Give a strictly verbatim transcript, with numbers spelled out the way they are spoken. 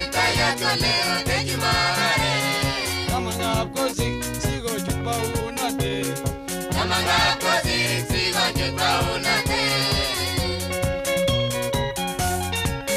Kaya toleo tejumare Namanga kozi sigo chupa unate Namanga kozi sigo chupa unate